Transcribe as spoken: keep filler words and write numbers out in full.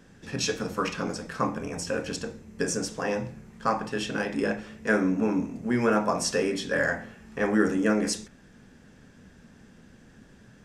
pitched it for the first time as a company instead of just a business plan competition idea. And when we went up on stage there, and we were the youngest